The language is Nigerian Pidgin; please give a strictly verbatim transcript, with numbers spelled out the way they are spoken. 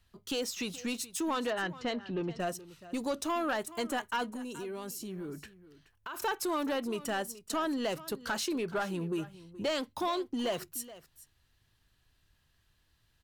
K Street reach two hundred ten kilometers, you go turn right enter Agui Ironsi Road. After two hundred meters, turn left to Kashim Ibrahim Way, then come left.